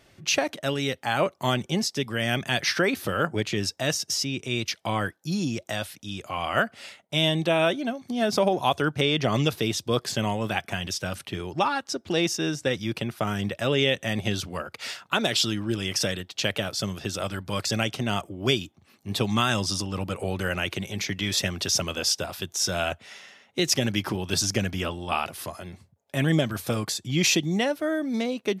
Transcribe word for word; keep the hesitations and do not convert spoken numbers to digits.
Check Elliot out on Instagram at Schrefer, which is S C H R E F E R. And, uh, you know, he has a whole author page on the Facebooks and all of that kind of stuff, too. Lots of places that you can find Elliot and his work. I'm actually really excited to check out some of his other books, and I cannot wait until Miles is a little bit older and I can introduce him to some of this stuff. It's, uh, it's going to be cool. This is going to be a lot of fun. And remember, folks, you should never make a